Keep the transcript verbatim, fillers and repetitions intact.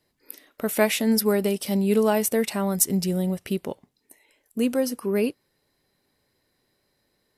professions where they can utilize their talents in dealing with people. Libra's great